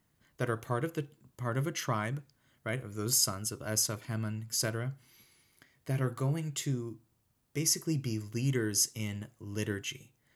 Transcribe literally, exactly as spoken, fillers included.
that are part of the part of a tribe, right, of those sons of Esau, Heman, et cetera, that are going to basically be leaders in liturgy.